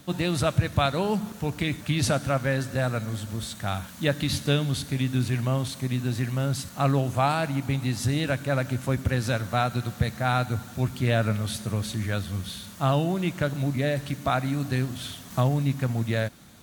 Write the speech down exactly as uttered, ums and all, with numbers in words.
Deus a preparou porque quis através dela nos buscar. E aqui estamos, queridos irmãos, queridas irmãs, a louvar e bendizer aquela que foi preservada do pecado, porque ela nos trouxe Jesus. A única mulher que pariu Deus, a única mulher.